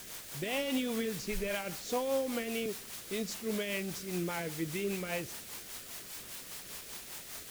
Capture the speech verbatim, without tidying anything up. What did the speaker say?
then you will see there are so many instruments in my within my